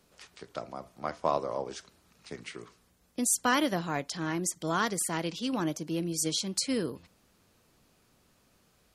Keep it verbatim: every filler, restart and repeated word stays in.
My, my father always came true. In spite of the hard times, Blas decided he wanted to be a musician too.